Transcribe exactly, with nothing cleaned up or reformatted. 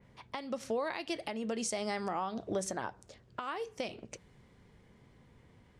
And before I get anybody saying I'm wrong, listen up. I think